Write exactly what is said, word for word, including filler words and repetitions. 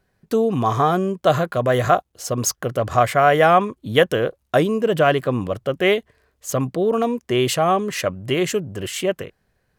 तु महान्तः कवयः संस्कृतभाषायां यत् ऐन्द्रजालिकं वर्तते सम्पूर्णं तेषां शब्देषु दृश्यते